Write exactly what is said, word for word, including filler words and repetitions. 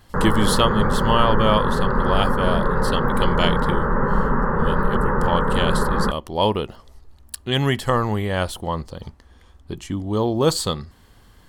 give you something to smile about, something to laugh at, and something to come back to when every podcast is uploaded. In return, we ask one thing, that you will listen.